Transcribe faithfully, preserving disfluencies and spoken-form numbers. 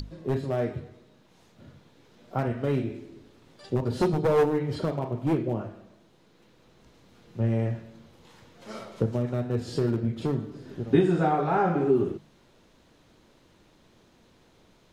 it's like I done made it. When the Super Bowl rings come, I'm gonna get one. Man, that might not necessarily be true. You know? This is our livelihood.